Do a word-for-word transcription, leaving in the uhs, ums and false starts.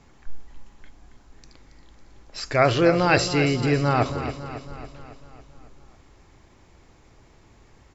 скажи настя иди нахуй